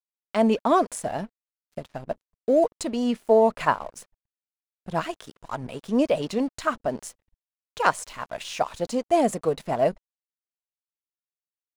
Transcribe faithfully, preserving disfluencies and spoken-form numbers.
"And the answer," said Filbert, "ought to be four cows. But I keep on making it eight and twopence. Just have a shot at it, there's a good fellow."